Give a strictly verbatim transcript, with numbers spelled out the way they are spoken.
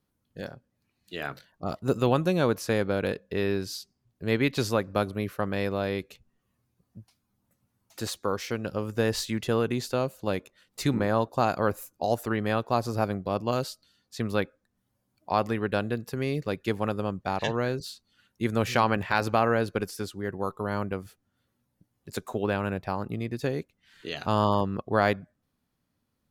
Yeah. Yeah. Uh, the the one thing I would say about it is maybe it just like bugs me from a like dispersion of this utility stuff. Like two male class or th- all three male classes having bloodlust seems like oddly redundant to me. Like give one of them a battle res, even though shaman has battle res, but it's this weird workaround of it's a cooldown and a talent you need to take. Yeah. Um, where I